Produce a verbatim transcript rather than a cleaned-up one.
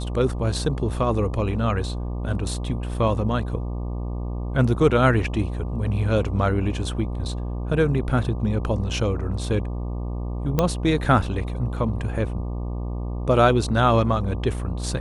both by simple Father Apollinaris and astute Father Michael. And the good Irish deacon, when he heard of my religious weakness, had only patted me upon the shoulder and said, "You must be a Catholic and come to heaven." But I was now among a different sect.